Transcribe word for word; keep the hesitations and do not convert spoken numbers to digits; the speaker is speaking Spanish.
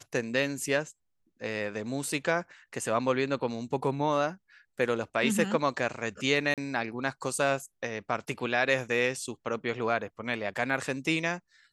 tendencias eh, de música que se van volviendo como un poco moda, pero los países uh-huh. como que retienen algunas cosas eh, particulares de sus propios lugares. Ponele, acá en Argentina